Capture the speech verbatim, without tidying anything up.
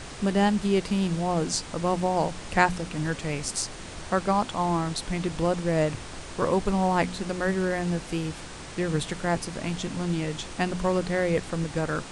Madame Guillotine was, above all, Catholic in her tastes. Her gaunt arms, painted blood red, were open alike to the murderer and the thief, the aristocrats of ancient lineage, and the proletariat from the gutter.